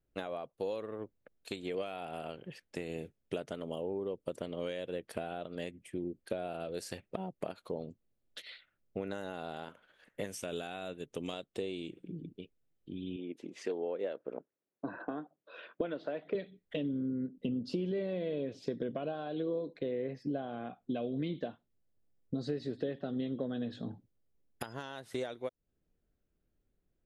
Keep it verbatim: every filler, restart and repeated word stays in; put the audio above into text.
a vapor que lleva este plátano maduro, plátano verde, carne, yuca, a veces papas con una ensalada de tomate y, y, y- y cebolla, pero Ajá. Bueno, sabes que en, en Chile se prepara algo que es la, la humita. No sé si ustedes también comen eso. ajá, sí, algo